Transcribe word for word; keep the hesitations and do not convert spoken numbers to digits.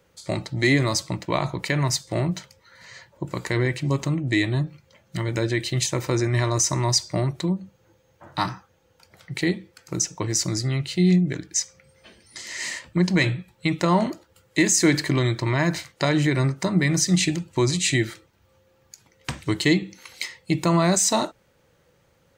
nosso ponto B, o nosso ponto A, qualquer nosso ponto. Opa, acabei aqui botando B, né? Na verdade, aqui a gente está fazendo em relação ao nosso ponto A. Ok? Vou fazer essa correçãozinha aqui, beleza. Muito bem, então esse oito quilonewton-metros está girando também no sentido positivo. Ok? Então essa